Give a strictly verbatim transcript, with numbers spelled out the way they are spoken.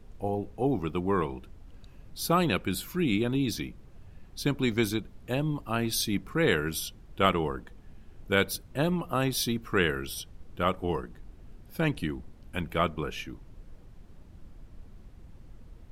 all over the world. Sign up is free and easy. Simply visit M I C prayers dot org. That's M I C prayers dot org. Thank you, and God bless you.